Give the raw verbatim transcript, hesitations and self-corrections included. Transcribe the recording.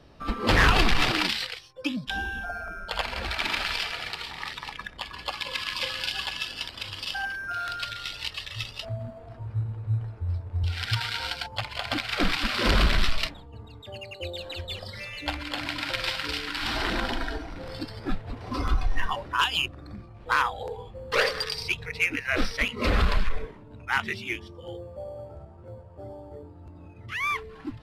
Stinky. Now I'm foul. Secretive is a saint. About as useful.